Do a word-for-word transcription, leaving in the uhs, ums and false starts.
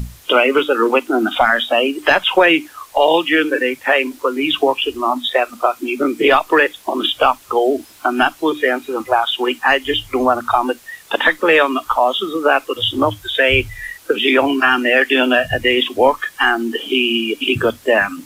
drivers that are waiting on the far side. That's why all during the daytime, when these works are going on seven o'clock in the evening, they operate on a stop-go, and that was the incident last week. I just don't want to comment particularly on the causes of that, but it's enough to say there was a young man there doing a, a day's work, and he he got um,